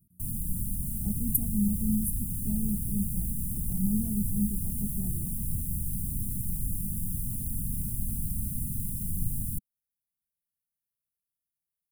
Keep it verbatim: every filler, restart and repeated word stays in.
Bakoitzak ematen dizkit klabe diferenteak, eta maila diferentetako klabeak.